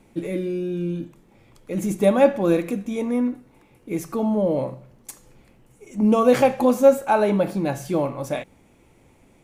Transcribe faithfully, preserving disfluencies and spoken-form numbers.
El, el sistema de poder que tienen es como... no deja cosas a la imaginación, o sea...